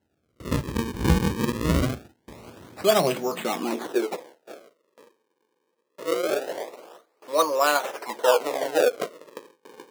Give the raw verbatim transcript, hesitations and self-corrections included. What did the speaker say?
That always works out nice, too. One last compartment of it.